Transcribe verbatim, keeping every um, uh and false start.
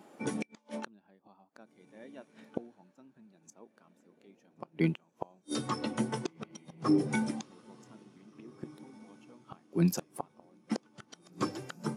今日係學校假期第一日，報行增聘人手，減少機場混亂狀況。美國參議院表決通過槍械管制法案。